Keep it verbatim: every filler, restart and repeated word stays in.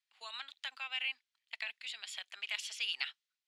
huomannut tämän kaverin ja käynyt kysymässä, että mitäs sä siinä?